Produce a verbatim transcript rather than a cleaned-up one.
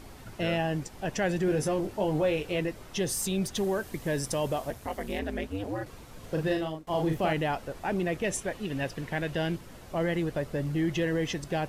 and uh, tries to do it his own, own way, and it just seems to work because it's all about like propaganda making it work. But then all, all we find out that, I mean, I guess that even that's been kind of done already with like the new generation's got